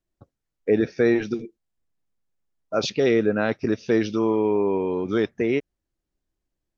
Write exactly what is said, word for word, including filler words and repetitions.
Ele fez do. Acho que é ele, né? Que ele fez do, do E T.